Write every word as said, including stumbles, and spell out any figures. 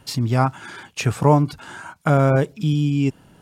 сім'я чи фронт. І